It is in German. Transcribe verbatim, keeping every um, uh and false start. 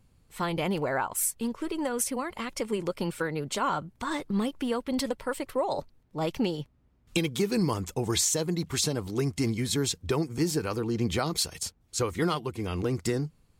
find anywhere else, including those who aren't actively looking for a new job, but might be open to the perfect role, like me. In a given month, over seventy percent of LinkedIn users don't visit other leading job sites. So if you're not looking on LinkedIn,